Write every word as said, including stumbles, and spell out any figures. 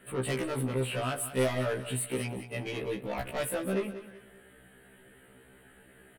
if we're taking those middle shots, they are just getting immediately blocked by somebody.